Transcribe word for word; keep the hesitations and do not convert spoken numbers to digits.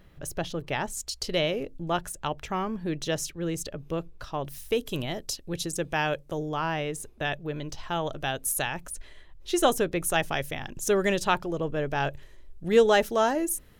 a special guest today, Lux Alptraum, who just released a book called Faking It, which is about the lies that women tell about sex. She's also a big sci-fi fan. So we're going to talk a little bit about real-life lies